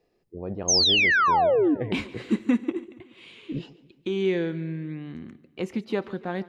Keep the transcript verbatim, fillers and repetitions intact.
On va dire Angers parce que Et hem, est-ce que tu as préparé